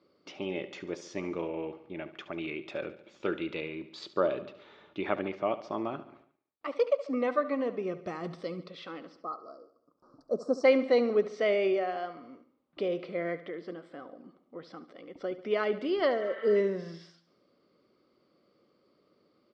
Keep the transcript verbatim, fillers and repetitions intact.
contain it to a single, you know, twenty-eight to thirty day spread. Do you have any thoughts on that? I think it's never going to be a bad thing to shine a spotlight. It's the same thing with, say, um, gay characters in a film or something. It's like the idea is